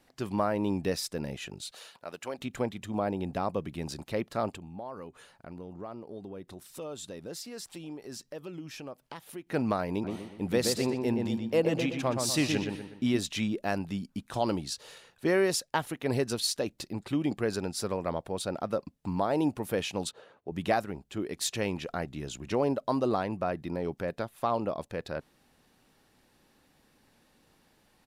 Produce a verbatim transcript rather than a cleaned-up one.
of mining destinations. Now, the twenty twenty-two Mining Indaba begins in Cape Town tomorrow and will run all the way till Thursday. This year's theme is Evolution of African Mining, investing, investing in, in the, the energy, energy transition, transition, E S G and the economies. Various African heads of state, including President Cyril Ramaphosa and other mining professionals, will be gathering to exchange ideas. We're joined on the line by Dineo Peta, founder of Peta.